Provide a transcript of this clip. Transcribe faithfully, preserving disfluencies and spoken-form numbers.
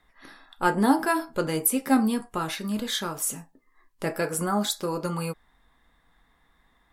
Однако подойти ко мне Паша не решался, так как знал, что до моего